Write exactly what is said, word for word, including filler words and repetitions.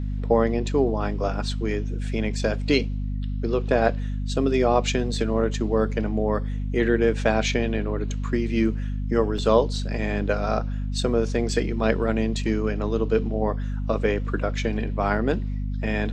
pouring into a wine glass with Phoenix F D. We looked at some of the options in order to work in a more iterative fashion in order to preview your results, and uh, some of the things that you might run into in a little bit more of a production environment. And